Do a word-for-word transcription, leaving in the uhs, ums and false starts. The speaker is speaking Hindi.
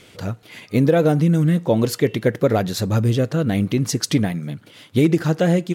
था। इंदिरा गांधी ने उन्हें कांग्रेस के टिकट पर राज्यसभा भेजा था उन्नीस सौ उनहत्तर में। यही दिखाता है कि